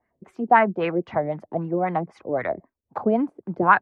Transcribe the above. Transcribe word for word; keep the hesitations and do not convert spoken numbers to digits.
sixty-five day returns on your next order. Quince dot